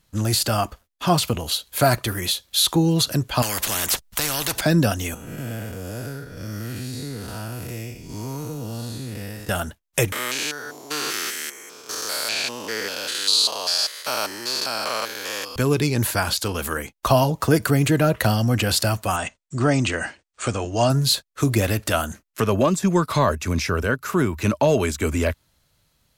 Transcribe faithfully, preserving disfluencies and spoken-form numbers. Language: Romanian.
suddenly stop. Hospitals, factories, schools, and power plants, they all depend on you. Done. Ed- Ability and fast delivery. Call click Grainger dot com or just stop by. Grainger, for the ones who get it done. For the ones who work hard to ensure their crew can always go the extra